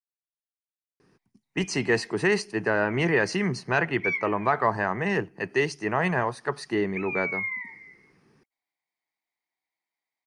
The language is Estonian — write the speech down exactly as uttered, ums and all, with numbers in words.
Pitsikeskus eestvedaja Mirje Sims märgib, et tal on väga hea meel, et Eesti naine oskab skeemi lugeda.